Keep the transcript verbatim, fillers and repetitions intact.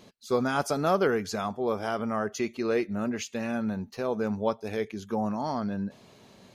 So that's another example of having to articulate and understand and tell them what the heck is going on. And